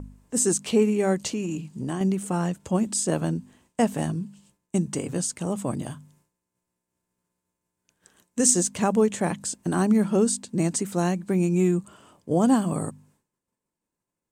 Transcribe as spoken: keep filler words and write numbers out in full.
This is K D R T ninety-five point seven F M in Davis, California. This is Cowboy Tracks, and I'm your host, Nancy Flagg, bringing you one hour